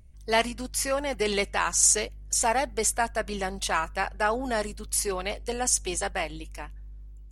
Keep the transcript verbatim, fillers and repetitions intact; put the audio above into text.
La riduzione delle tasse sarebbe stata bilanciata da una riduzione della spesa bellica.